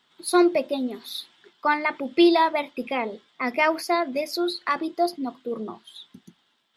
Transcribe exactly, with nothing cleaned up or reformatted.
Son pequeños, con la pupila vertical, a causa de sus hábitos nocturnos.